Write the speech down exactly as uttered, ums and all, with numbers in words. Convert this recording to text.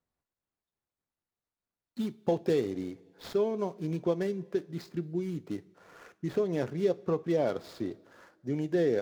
I poteri sono iniquamente distribuiti. Bisogna riappropriarsi di un'idea